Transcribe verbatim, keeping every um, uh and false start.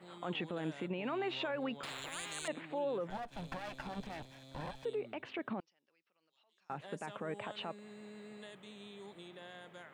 on Triple M Sydney, and on this show we cram it full of lots of great content. We also do extra content that we put on the podcast, the Back Row Catch Up.